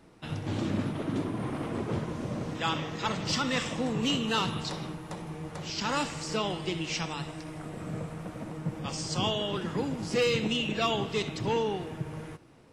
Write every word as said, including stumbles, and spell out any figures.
در پرچم خونینت شرف زاده می شود و سال روز میلاد تو